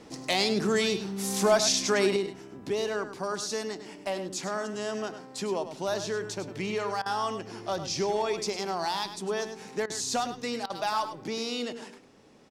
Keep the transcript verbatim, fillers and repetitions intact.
angry, frustrated, bitter person and turn them to a pleasure to be around, a joy to interact with. There's something about being